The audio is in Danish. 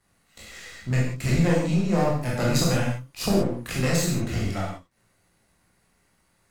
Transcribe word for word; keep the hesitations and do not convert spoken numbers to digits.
Men kan I være enige om, at der ligesom er to klasselokaler?